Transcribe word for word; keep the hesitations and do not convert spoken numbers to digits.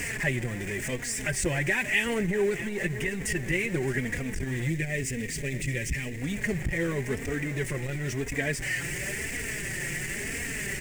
How you doing today, folks? Uh, so I got Alan here with me again today that we're going to come through you guys and explain to you guys how we compare over thirty different lenders with you guys.